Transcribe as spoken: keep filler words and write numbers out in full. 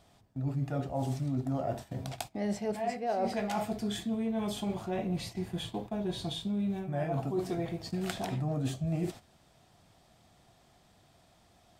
Je hoeft niet telkens alles opnieuw het wiel uit te vinden. Ja, dat is heel visueel. Nee, ze zijn af en toe snoeien, want sommige initiatieven stoppen, dus dan snoeien en nee, dan groeit er weer iets nieuws aan. Dat doen we dus niet.